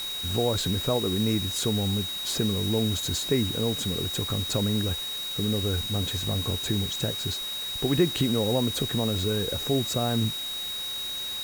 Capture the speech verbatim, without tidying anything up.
voice, and we felt that we needed someone with similar lungs to Steve, and ultimately we took on Tom Ingley from another Manchester band called Too Much Texas. But we did keep Noel on. We took him on as a, a full-time